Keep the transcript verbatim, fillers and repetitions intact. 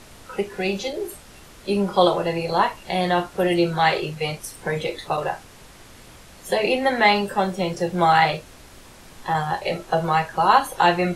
click regions. You can call it whatever you like, and I've put it in my events project folder. So in the main content of my uh, of my class, I've